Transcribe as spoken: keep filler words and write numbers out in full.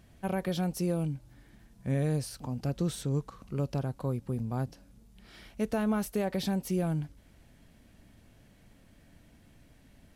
Arrak esan zion, ez, kontatuzuk, lotarako ipuin bat. Eta emazteak esan zion,